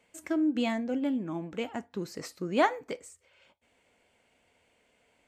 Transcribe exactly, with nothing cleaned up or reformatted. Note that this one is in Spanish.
cambiándole el nombre a tus estudiantes.